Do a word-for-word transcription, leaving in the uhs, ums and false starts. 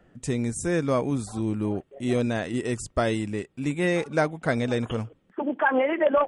thengiselwa uZulu iyona iexpire like la kukhangela ini khona? Ukukhangelile lo